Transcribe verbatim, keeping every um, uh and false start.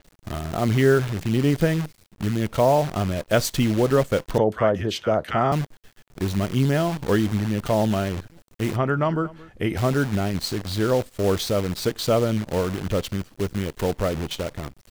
Uh, I'm here. If you need anything, give me a call. I'm at stwoodruff at pro pride hitch dot com is my email, or you can give me a call on my eight hundred number, eight hundred, nine six zero, four seven six seven, or get in touch with me at pro pride hitch dot com.